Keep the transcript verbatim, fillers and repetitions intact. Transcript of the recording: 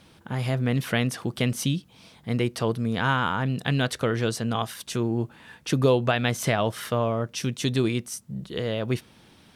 I have many friends who can see, and they told me, ah, I'm I'm not courageous enough to to go by myself or to, to do it uh, with